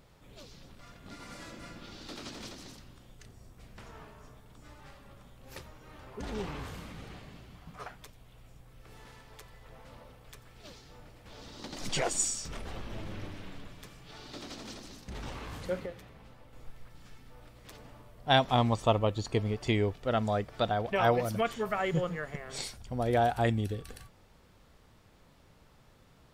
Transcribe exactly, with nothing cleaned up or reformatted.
Yes! Took it. I, I almost thought about just giving it to you, but I'm like, but I, no, I want. No, it's much more valuable in your hands. I'm like, I, I need it.